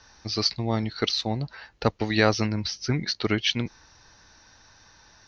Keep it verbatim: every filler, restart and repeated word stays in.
заснуванню Херсона та пов'язаним з цим історичним